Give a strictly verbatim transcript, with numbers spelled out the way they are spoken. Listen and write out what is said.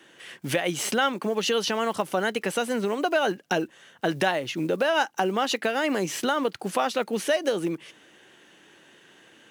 והאסלאם, כמו בשיר הזה שמענו לך, פנאטיק אסאסינס, הוא לא מדבר על, על, על דאעש, הוא מדבר על מה שקרה עם האסלאם בתקופה של הקרוסיידרס, עם...